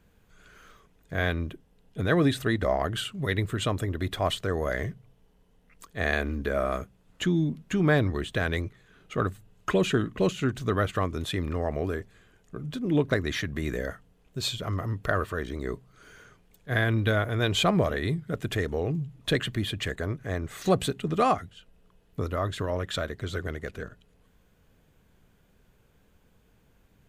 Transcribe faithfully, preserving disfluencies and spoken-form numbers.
And and there were these three dogs waiting for something to be tossed their way. And uh, two two men were standing sort of closer closer to the restaurant than seemed normal. They didn't look like they should be there. This is I'm, I'm paraphrasing you. And uh, and then somebody at the table takes a piece of chicken and flips it to the dogs. The dogs are all excited because they're going to get their